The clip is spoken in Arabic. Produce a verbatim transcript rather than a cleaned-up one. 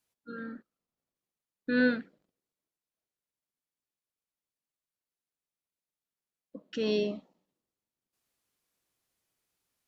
مم. مم. اوكي.